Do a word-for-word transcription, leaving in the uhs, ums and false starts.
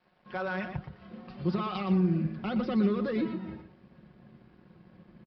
Kalahin? Basta, um, ay basta minuto tayo.